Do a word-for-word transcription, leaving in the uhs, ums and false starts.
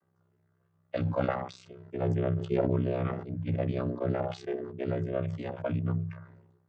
El colapse de la jerarquia booleana implicaria un col·lapse de la jerarquia polinòmica.